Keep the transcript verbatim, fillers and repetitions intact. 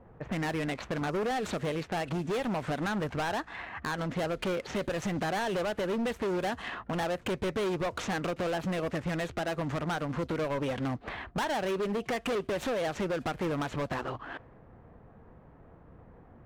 Escenario en Extremadura, el socialista Guillermo Fernández Vara ha anunciado que se presentará al debate de investidura una vez que P P y Vox han roto las negociaciones para conformar un futuro gobierno. Vara reivindica que el P S O E ha sido el partido más votado.